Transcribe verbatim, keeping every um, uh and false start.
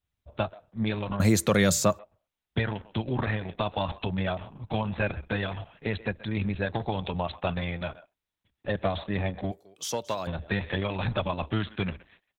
milloin on historiassa peruttu urheilutapahtumia, konsertteja, estetty ihmisiä kokoontumasta, niin eipä ole siihen, kun sota-ajat ehkä jollain tavalla pystynyt